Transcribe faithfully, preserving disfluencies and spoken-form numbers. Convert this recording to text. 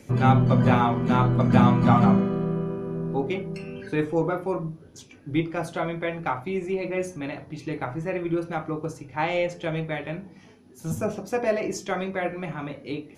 up, up, down, up, up, down, down, up. Okay, सो ये four by four beat का strumming pattern काफ़ी easy है guys. मैंने पिछले काफ़ी सारे वीडियोस में आप लोगों को सिखाया है स्ट्रमिंग पैटर्न। सबसे पहले इस स्ट्रमिंग पैटर्न में हमें एक